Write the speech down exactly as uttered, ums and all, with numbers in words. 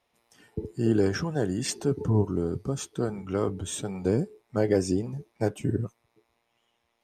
Il est journaliste pour le Boston Globe Sunday Magazine Nature.